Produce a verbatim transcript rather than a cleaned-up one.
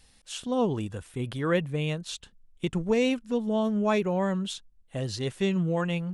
Slowly the figure advanced. It waved the long white arms, as if in warning.